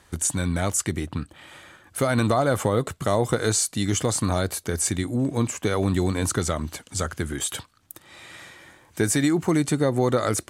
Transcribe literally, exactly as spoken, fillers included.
Vorsitzenden Merz gebeten. Für einen Wahlerfolg brauche es die Geschlossenheit der C D U und der Union insgesamt, sagte Wüst. Der C D U-Politiker wurde als